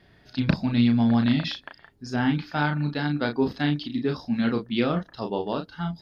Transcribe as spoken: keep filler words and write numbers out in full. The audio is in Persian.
رفتیم خونه مامانش، زنگ فرمودن و گفتن کلید خونه رو بیار تا بابات هم